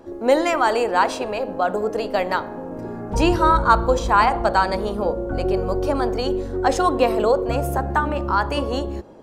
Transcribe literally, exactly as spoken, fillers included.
मिलने वाली राशि में बढ़ोतरी करना। जी हां, आपको शायद पता नहीं हो, लेकिन मुख्यमंत्री अशोक गहलोत ने सत्ता में आते ही